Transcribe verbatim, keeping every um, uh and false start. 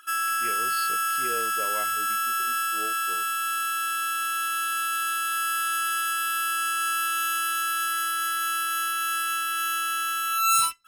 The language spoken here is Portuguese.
Criança que anda ao ar livre no outono.